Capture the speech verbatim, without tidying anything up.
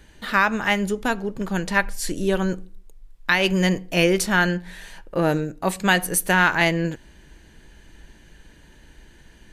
haben einen super guten Kontakt zu ihren eigenen Eltern. Ähm, oftmals ist da ein